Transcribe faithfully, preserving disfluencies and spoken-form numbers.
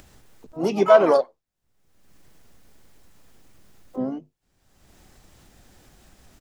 نيجي بقى للع... مم.